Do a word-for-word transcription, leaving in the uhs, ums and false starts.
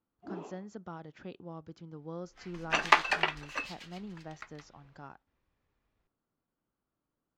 Concerns about a trade war between the world's two largest economies kept many investors on guard.